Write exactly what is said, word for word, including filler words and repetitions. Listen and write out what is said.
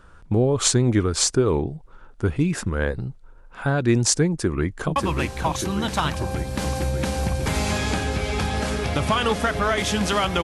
More singular still, the Heath men had instinctively probably cost them the title. The final preparations are under